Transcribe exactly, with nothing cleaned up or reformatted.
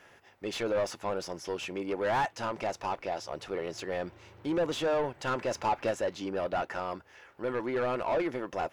Make sure to also follow us on social media. We're at Tomcast Podcast on Twitter and Instagram. Email the show, tomcastpodcast at gmail dot com. Remember, we are on all your favorite platforms.